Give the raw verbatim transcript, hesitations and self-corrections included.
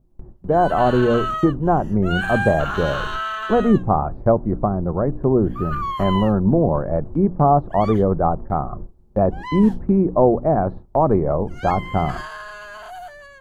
Bad audio should not mean a bad day. Let E P O S help you find the right solution and learn more at E P O S audio dot com. That's E P O S audio dot com.